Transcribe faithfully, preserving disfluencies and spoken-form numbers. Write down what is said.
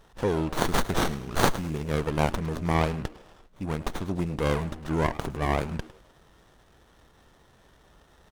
Cold suspicion was stealing over Latimer's mind. He went to the window and drew up the blind.